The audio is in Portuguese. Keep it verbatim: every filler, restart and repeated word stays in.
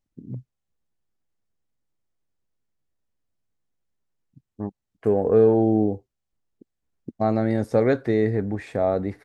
Então, eu lá na minha sogra ter rebuchado e